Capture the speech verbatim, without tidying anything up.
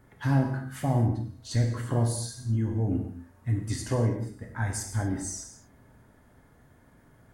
Hulk found Jack Frost's new home and destroyed the Ice Palace.